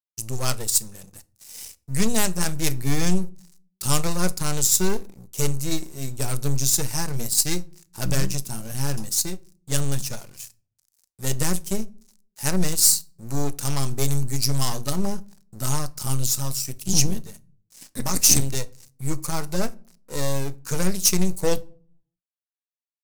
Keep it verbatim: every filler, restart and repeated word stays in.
duvar resimlerinde. Günlerden bir gün Tanrılar Tanrısı kendi yardımcısı Hermes'i, haberci Tanrı Hermes'i yanına çağırır. Ve der ki, Hermes bu tamam benim gücümü aldı ama daha tanrısal süt içmedi. Bak şimdi yukarıda e, kraliçenin kol